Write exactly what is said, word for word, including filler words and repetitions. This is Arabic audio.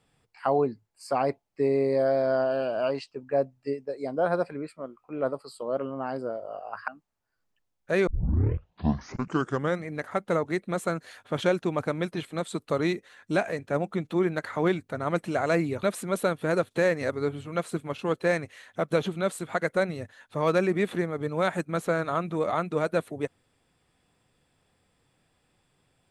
حاولت، ساعدت، آه، عشت بجد. ده يعني ده الهدف اللي بيشمل كل الاهداف الصغيره اللي انا عايز احققها. ايوه. الفكرة كمان انك حتى لو جيت مثلا فشلت وما كملتش في نفس الطريق، لا انت ممكن تقول انك حاولت، انا عملت اللي عليا نفسي مثلا في هدف تاني، ابدا اشوف نفسي في مشروع تاني، ابدا اشوف نفسي في حاجة تانية. فهو ده اللي بيفرق ما بين واحد مثلا عنده عنده هدف